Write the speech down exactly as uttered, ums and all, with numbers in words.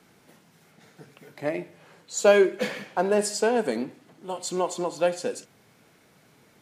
Okay? So, and they're serving lots and lots and lots of data sets.